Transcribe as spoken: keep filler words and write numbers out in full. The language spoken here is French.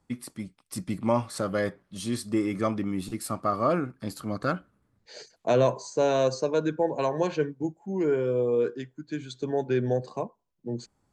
Typi- Typiquement, ça va être juste des exemples de musique sans parole, instrumentale. Alors, ça, ça va dépendre. Alors, moi, j'aime beaucoup euh, écouter justement des mantras. Donc,